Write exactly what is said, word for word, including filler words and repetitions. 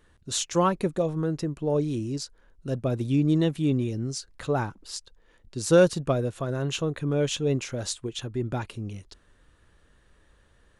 The strike of government employees, led by the Union of Unions, collapsed, deserted by the financial and commercial interests which had been backing it.